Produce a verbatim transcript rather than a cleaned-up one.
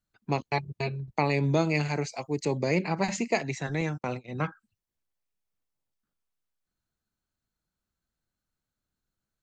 Makanan Palembang yang harus aku cobain apa sih Kak di sana yang paling enak?